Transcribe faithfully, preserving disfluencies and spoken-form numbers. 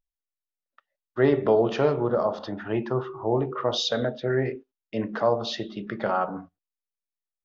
Ray Bolger wurde auf dem Friedhof Holy Cross Cemetery in Culver City begraben.